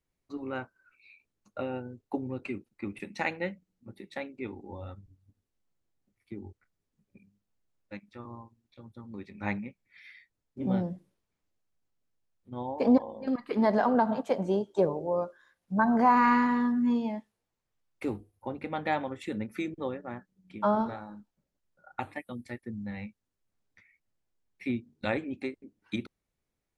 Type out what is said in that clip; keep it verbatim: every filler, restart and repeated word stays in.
dù là ờ, cùng là kiểu kiểu truyện tranh đấy, một truyện tranh kiểu ờ, kiểu dành cho cho cho người trưởng thành ấy, nhưng mà Ừ. Chuyện Nhật, nó nhưng mà chuyện Nhật là ông đọc những chuyện gì, kiểu ờ, manga hay là- kiểu có những cái manga mà nó chuyển thành phim rồi ấy, mà kiểu như ờ là Attack on Titan này, thì đấy những cái ý